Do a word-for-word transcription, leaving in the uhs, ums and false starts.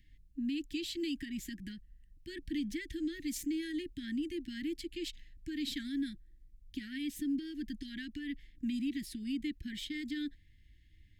में किश नहीं करी सकदा, पर फ्रिज्जै थमां रिसने आह्ले पानी दे बारे च किश परेशान आं। क्या एह् संभावत तौरा पर मेरी रसोई दे फर्शै जां